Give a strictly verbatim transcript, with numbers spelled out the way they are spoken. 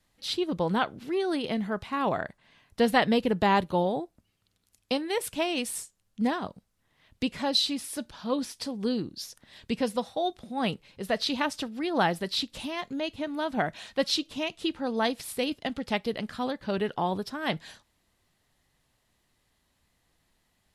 achievable, not really in her power. Does that make it a bad goal? In this case, no, because she's supposed to lose. Because the whole point is that she has to realize that she can't make him love her, that she can't keep her life safe and protected and color-coded all the time.